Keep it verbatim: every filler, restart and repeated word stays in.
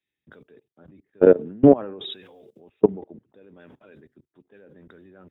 încălcări. Adică nu are rost să iau o sobă cu putere mai mare decât puterea de încălzire a